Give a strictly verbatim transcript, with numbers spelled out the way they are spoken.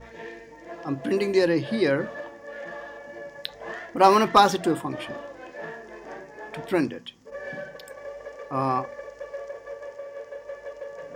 I'm printing the array here, but I want to pass it to a function to print it. Uh,